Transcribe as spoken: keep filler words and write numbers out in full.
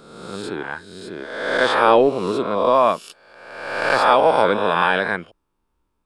เช้าผมรู้สึกว่าก็เช้าก็ขอเป็นผลไม้แล้วกัน